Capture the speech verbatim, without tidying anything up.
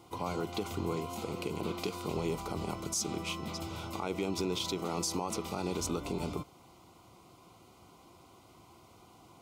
require a different way of thinking and a different way of coming up with solutions. I B M's initiative around Smarter Planet is looking at